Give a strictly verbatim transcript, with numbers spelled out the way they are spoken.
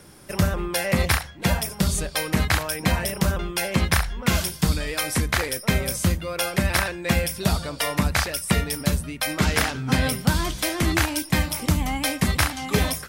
Se unet moina irmammi Hon är ansiedeten, jag ser går hon är henne I flakan på matchet, sin I mest dit Miami Alla vart hon är tack rätt